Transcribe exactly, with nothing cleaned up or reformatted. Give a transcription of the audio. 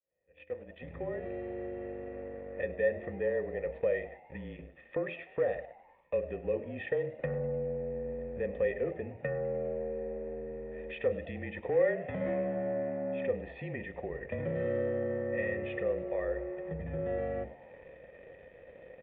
Strum of the G chord, and then from there we're going to play the first fret of the low E string, then play it open, strum the D major chord, strum the C major chord, and strum our